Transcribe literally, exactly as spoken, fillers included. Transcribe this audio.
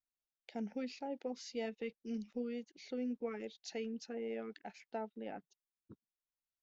Canhwyllau bolsiefic yng Nghlwyd Llwyn Gwair Teim Taeog all dafliad.